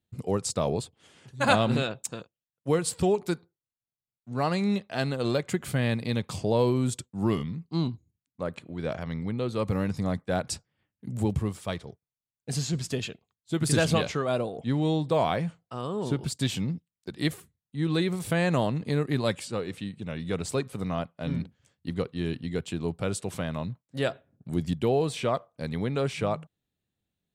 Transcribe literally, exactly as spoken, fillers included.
or it's Star Wars, um, where it's thought that running an electric fan in a closed room, mm. like without having windows open or anything like that, will prove fatal. It's a superstition. Superstition. That's not yeah. true at all. You will die. Oh. Superstition that if you leave a fan on, in, a, in like so, if you you know you go to sleep for the night and mm. you've got your you got your little pedestal fan on, yeah, with your doors shut and your windows shut,